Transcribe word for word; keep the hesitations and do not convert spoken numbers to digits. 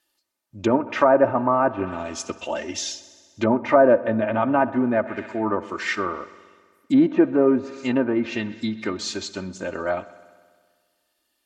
Don't try to homogenize the place. Don't try to, and, and I'm not doing that for the corridor for sure. Each of those innovation ecosystems that are out